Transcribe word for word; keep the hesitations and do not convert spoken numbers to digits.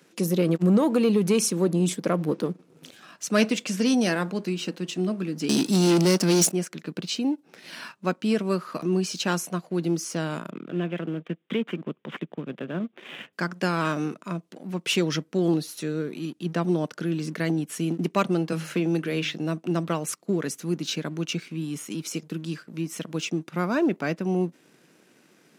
зрения, много ли людей сегодня ищут работу? С моей точки зрения, работу ищет очень много людей, и для этого есть несколько причин. Во-первых, мы сейчас находимся, наверное, это третий год после ковида, да, когда вообще уже полностью и, и давно открылись границы. И Department of Immigration набрал скорость выдачи рабочих виз и всех других виз с рабочими правами, поэтому